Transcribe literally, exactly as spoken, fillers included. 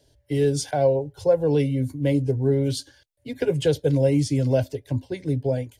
is how cleverly you've made the ruse. You could have just been lazy and left it completely blank.